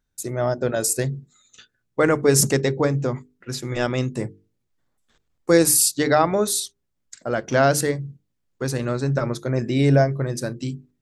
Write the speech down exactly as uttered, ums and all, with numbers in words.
Sí, me abandonaste. Bueno, pues, ¿qué te cuento? Resumidamente, pues llegamos a la clase, pues ahí nos sentamos con el Dylan, con el Santi,